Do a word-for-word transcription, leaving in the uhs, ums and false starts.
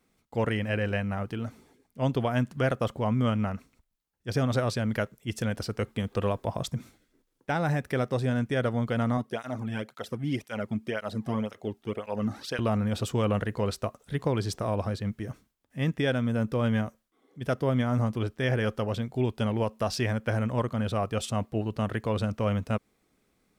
koriin edelleen näytillä. Ontuva vertauskuva myönnän, ja se on se asia, mikä itselleni tässä tökkii nyt todella pahasti. Tällä hetkellä tosiaan en tiedä, voinko enää nauttia N H L-jääkiekkosta viihteenä, kun tiedän sen toimintakulttuurin olevan sellainen, jossa suojellaan rikollista, rikollisista alhaisimpia. En tiedä, miten toimia, mitä toimia N H L tulisi tehdä, jotta voisin kuluttajana luottaa siihen, että heidän organisaatiossaan puututaan rikolliseen toimintaan.